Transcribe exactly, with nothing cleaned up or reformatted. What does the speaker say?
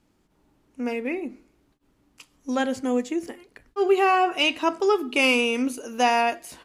Maybe. Let us know what you think. We have a couple of games that